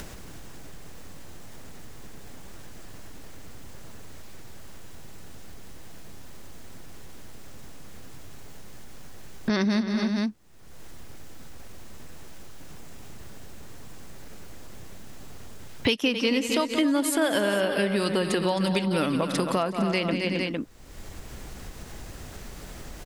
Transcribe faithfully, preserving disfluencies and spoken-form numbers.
Hı hı hı hı. Peki Janis Joplin nasıl e, ölüyordu acaba onu bilmiyorum. Bak çok hakim değilim.